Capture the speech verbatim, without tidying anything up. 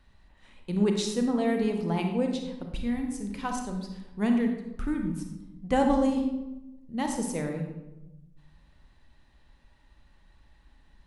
in which similarity of language, appearance, and customs rendered prudence doubly necessary.